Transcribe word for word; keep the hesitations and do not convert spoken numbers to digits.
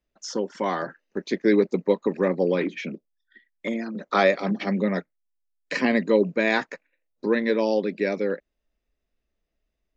so far, particularly with the book of Revelation. And I, I'm, I'm going to kind of go back, bring it all together,